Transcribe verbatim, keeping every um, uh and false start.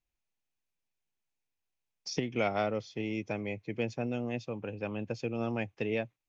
Sí, claro, sí, también estoy pensando en eso, precisamente hacer una maestría